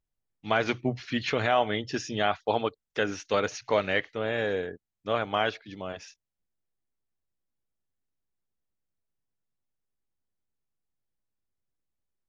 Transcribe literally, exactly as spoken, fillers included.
Mas o Pulp Fiction realmente, assim, a forma que as histórias se conectam é, não, é mágico demais.